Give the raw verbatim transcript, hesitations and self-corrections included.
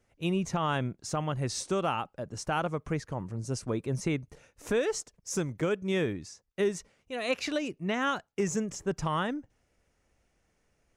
anytime someone has stood up at the start of a press conference this week and said, first, some good news, is, you know, actually now isn't the time.